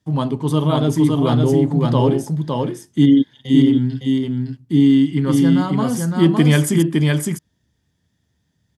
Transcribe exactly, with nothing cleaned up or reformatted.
fumando cosas raras y jugando, y jugando computadores y, y, y, y, y no hacía nada más, no hacía nada y tenía el, tenía el six